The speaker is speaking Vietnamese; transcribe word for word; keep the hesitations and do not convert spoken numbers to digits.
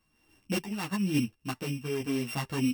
Đây cũng là góc nhìn mà kênh vê o vê Giao thông